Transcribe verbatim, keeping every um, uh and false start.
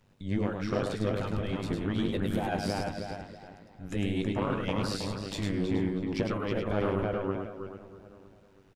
You are trusting the company to reinvest the earnings to generate a better